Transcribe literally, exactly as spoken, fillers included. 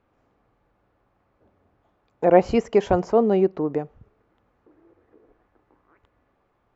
российский шансон на ютубе